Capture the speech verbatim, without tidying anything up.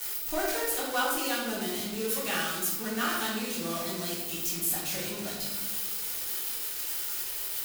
Portraits of wealthy young women in beautiful gowns were not unusual in late eighteenth century England.